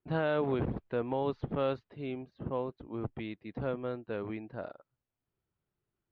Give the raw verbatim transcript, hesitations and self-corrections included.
The winner with the most first-team votes will be determined the winner.